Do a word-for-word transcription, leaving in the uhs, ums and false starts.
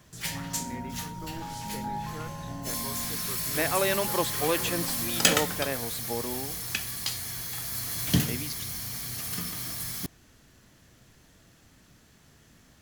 Ne, ale jenom pro společenství toho kterého sboru. Nejvíc